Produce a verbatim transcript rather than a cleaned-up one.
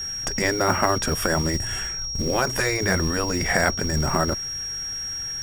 In the Hunter family, one thing that really happened in the Hunter